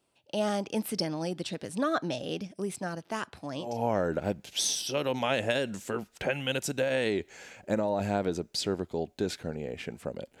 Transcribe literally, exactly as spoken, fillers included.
And incidentally, the trip is not made, at least not at that point. Hard. I sit on my head for ten minutes a day, and all I have is a cervical disc herniation from it.